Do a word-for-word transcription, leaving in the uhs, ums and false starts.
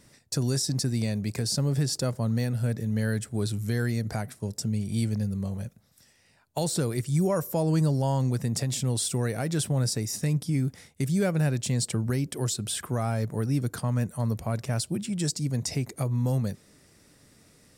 to listen to the end because some of his stuff on manhood and marriage was very impactful to me, even in the moment. Also, if you are following along with Intentional Story, I just want to say thank you. If you haven't had a chance to rate or subscribe or leave a comment on the podcast, would you just even take a moment